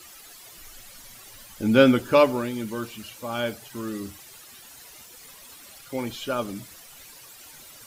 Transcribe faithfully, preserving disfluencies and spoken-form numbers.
And then the covering in verses five through twenty-seven.